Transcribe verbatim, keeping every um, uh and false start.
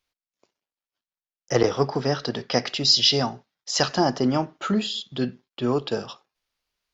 Elle est recouverte de cactus géants, certains atteignant plus de de hauteur.